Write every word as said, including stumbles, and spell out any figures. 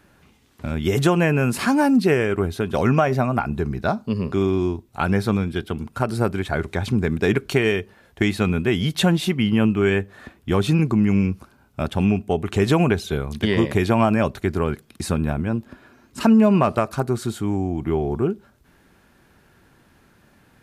어, 예전에는 상한제로 해서 이제 얼마 이상은 안 됩니다. 으흠. 그 안에서는 이제 좀 카드사들이 자유롭게 하시면 됩니다. 이렇게 돼 있었는데 이천십이 년도에 여신금융 전문법을 개정을 했어요. 근데 예. 그 개정안에 어떻게 들어 있었냐면 삼 년마다 카드 수수료를